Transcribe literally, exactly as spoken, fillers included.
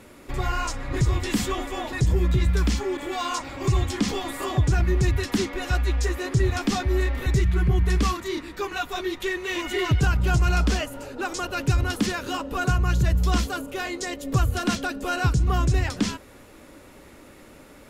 Les conditions font que les trous qui se foudroient au nom du bon sang. La mime est des types éradique tes ennemis. La famille est prédite, le monde est maudit comme la famille Kennedy. Attaque à la baisse, l'armada carnassière rappe à la machette face à Skynet. J'passe à l'attaque, balard ma mère.